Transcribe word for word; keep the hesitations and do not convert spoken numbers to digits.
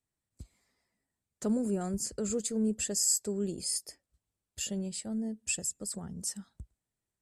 "To mówiąc, rzucił mi przez stół list, przyniesiony przez posłańca."